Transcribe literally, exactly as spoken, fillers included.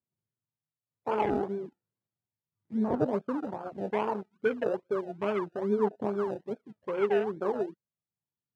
Um, now that I think about it, my dad did those for the day, so he was probably like, this is crazy, this is gold.